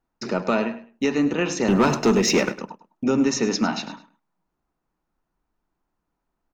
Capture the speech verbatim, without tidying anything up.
escapar y adentrarse al vasto desierto, donde se desmaya.